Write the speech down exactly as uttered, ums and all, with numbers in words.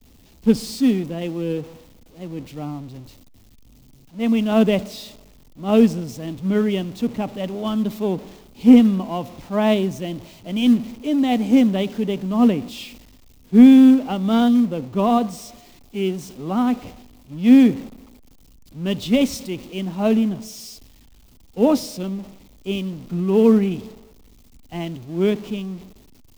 pursue, they were, they were drowned. And then we know that Moses and Miriam took up that wonderful hymn of praise, and, and in, in that hymn they could acknowledge, who among the gods is like you, majestic in holiness, awesome in glory, and working